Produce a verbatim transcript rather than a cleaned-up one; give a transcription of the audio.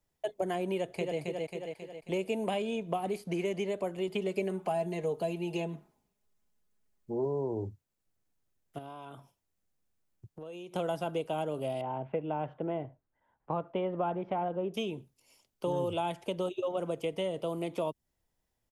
बना ही नहीं रखे थे। लेकिन भाई बारिश धीरे धीरे पड़ रही थी, लेकिन अंपायर ने रोका ही नहीं गेम। ओ। हाँ, वही थोड़ा सा बेकार हो गया यार। फिर लास्ट में बहुत तेज बारिश आ गई थी, तो हम्म। लास्ट के दो ही ओवर बचे थे तो उन्हें चौक